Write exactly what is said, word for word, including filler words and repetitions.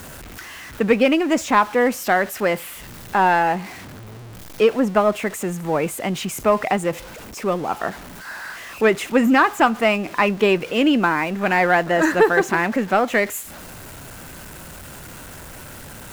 The beginning of this chapter starts with, uh, it was Bellatrix's voice, and she spoke as if to a lover, which was not something I gave any mind when I read this the first time, because Bellatrix